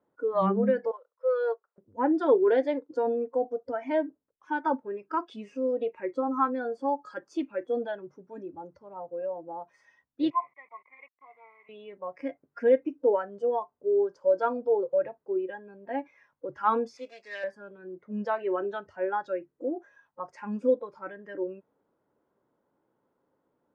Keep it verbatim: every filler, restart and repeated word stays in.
그 음. 아무래도 그 완전 오래전 전 거부터 해 하다 보니까 기술이 발전하면서 같이 발전되는 부분이 많더라고요. 막 삐걱대던 캐릭터들이 막 캐 그래픽도 안 좋았고 저장도 어렵고 이랬는데 뭐 다음 시리즈에서는 동작이 완전 달라져 있고 막 장소도 다른 데로 옮